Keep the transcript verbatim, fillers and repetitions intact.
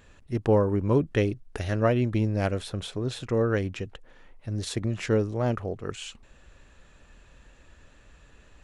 It bore a remote date, the handwriting being that of some solicitor or agent, and the signature of the landholders.